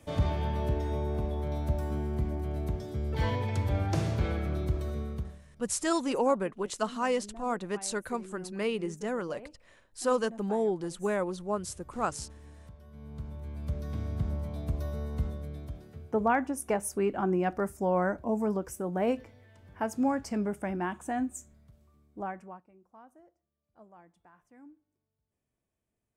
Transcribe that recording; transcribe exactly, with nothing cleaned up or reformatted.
But still the orbit which the highest part of its circumference made is derelict, so that the mold is where was once the crust. The largest guest suite on the upper floor overlooks the lake, has more timber frame accents, large walk-in closet, a large bathroom,